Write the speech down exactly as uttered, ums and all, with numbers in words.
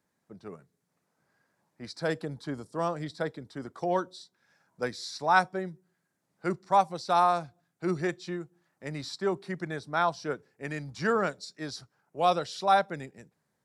to him. He's taken to the throne. He's taken to the courts. They slap him. Who prophesy? Who hit you? And he's still keeping his mouth shut. And endurance is while they're slapping him.